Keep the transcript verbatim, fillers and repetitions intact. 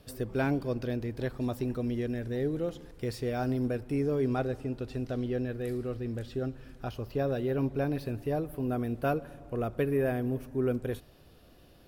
Este plan con treinta y tres coma cinco millones de euros que se han invertido y más de ciento ochenta millones de euros de inversión asociada. Y era un plan esencial, fundamental, por la pérdida de músculo empresarial.